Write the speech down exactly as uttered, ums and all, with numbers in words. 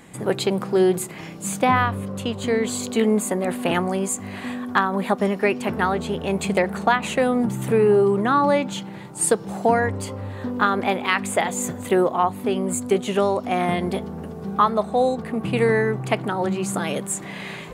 which includes staff, teachers, students, and their families. Um, we help integrate technology into their classroom through knowledge, support, um, and access through all things digital and, on the whole, computer technology science.